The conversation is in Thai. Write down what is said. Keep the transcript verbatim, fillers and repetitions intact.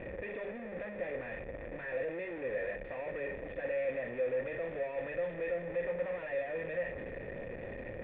คือจงตั้งใจมามาแล้วก็เล่นเลยแหละซ้อมเลยแสดงอย่างเดียวเลยไม่ต้องวอร์มไม่ต้องไม่ต้องไม่ต้องไม่ต้องอะไรแล้วใช่ไหมเนี่ย